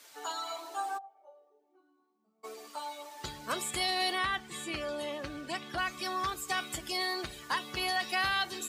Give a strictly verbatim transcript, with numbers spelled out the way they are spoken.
I'm staring at the ceiling, the clock, it won't stop ticking. I feel like I've been